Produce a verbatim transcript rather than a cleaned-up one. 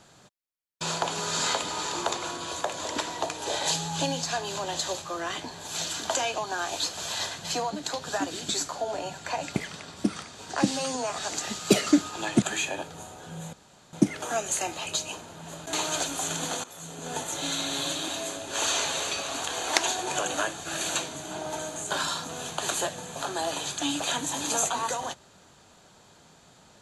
Anytime you want to talk, all right? Day or night. If you want to talk about it, you just call me, okay? I mean that, Hunter. I know you appreciate it. We're on the same page then. Good on you, mate. Oh, that's it. I'm early. No, you can't. No, I'm going.